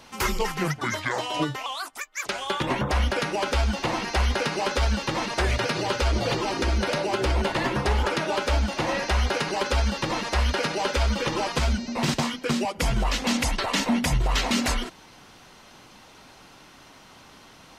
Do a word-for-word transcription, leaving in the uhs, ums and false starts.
Ando bien bellaco. Pam pam de Guadán, pam pam de Guadán, pam pam de Guadán, de Guadán, de Guadán, de Guadán, pam pam de Guadán, pam pam de Guadán, de Guadán, pam pam de Guadán, pam pam pam pam pam pam.